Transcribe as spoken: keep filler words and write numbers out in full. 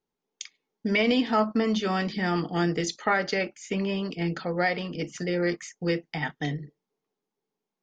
Manny Huffman joined him on this project, singing and co-writing its lyrics with Allen.